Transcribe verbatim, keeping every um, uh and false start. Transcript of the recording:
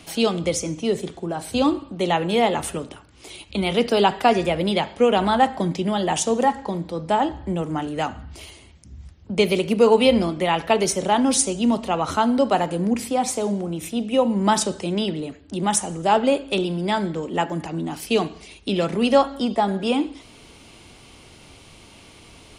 de sentido de circulación de la Avenida de la Flota. En el resto de las calles y avenidas programadas continúan las obras con total normalidad. Desde el equipo de gobierno del alcalde Serrano seguimos trabajando para que Murcia sea un municipio más sostenible y más saludable, eliminando la contaminación y los ruidos y también